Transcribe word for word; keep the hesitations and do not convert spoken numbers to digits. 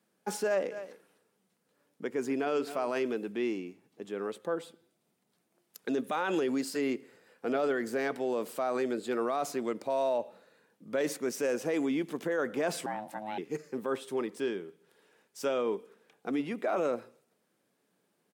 I say? Because he knows Philemon to be a generous person. And then finally, we see another example of Philemon's generosity when Paul basically says, hey, will you prepare a guest room for me? In verse twenty-two. So, I mean, you've got to